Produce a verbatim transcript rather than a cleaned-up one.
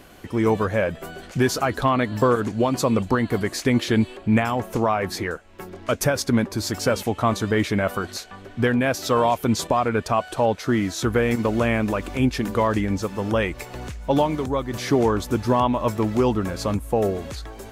overhead. This iconic bird, once on the brink of extinction, now thrives here. A testament to successful conservation efforts. Their nests are often spotted atop tall trees, surveying the land like ancient guardians of the lake. Along the rugged shores, the drama of the wilderness unfolds.